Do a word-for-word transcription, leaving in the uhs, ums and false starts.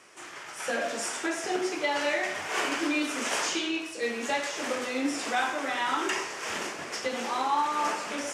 So just twist them together. You can use these cheeks or these extra balloons to wrap around. Get them all twisted.